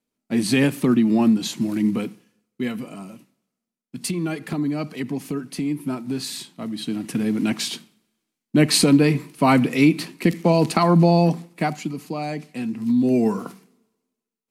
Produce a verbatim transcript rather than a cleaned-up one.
Isaiah thirty-one this morning, but we have uh, the teen night coming up April thirteenth, not this, obviously not today, but next next Sunday, five to eight, kickball, tower ball, capture the flag, and more.